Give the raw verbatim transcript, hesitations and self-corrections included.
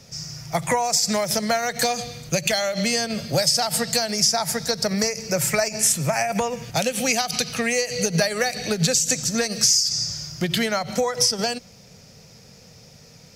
across North America, the Caribbean, West Africa, and East Africa to make the flights viable. And if we have to create the direct logistics links between our ports of entry